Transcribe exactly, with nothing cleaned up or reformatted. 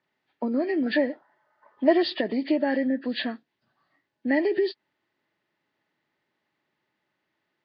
उन्होंने मुझे मेरे स्टडी के बारे में पूछा। मैंने भी